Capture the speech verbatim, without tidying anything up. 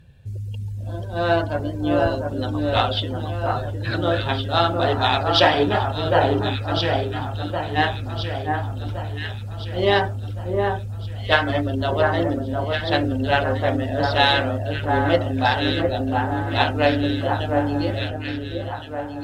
thành nên nhờ là một đạo sinh nó nói thằng đó bậy bạ phải dạy nó phải dạy nó phải dạy nó phải dạy nó phải dạy nó thấy nha thấy nha cha mẹ mình đâu có thấy mình đâu có sanh mình ra rồi cha mẹ ở xa rồi ở mấy thằng bạn làm bạn bạn ra những cái